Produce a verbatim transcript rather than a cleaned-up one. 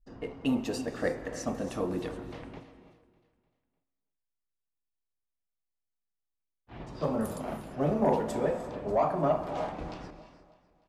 It ain't just the crate, it's something totally different. So I'm gonna bring him over to it, walk him up.